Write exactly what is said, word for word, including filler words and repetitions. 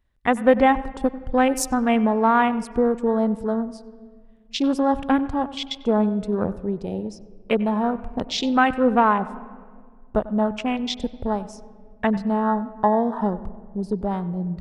As the death took place from a malign spiritual influence, she was left untouched during two or three days, in the hope that she might revive. But no change took place, and now all hope was abandoned.